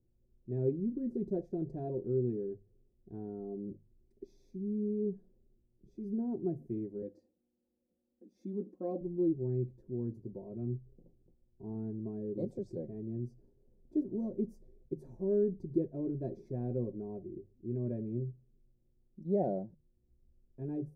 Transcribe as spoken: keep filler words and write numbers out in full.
Now, you briefly touched on Tattle earlier. Um, she, she's not my favorite. She would probably rank towards the bottom on my list of companions. Just well, it's it's hard to get out of that shadow of Navi. You know what I mean? Yeah. And I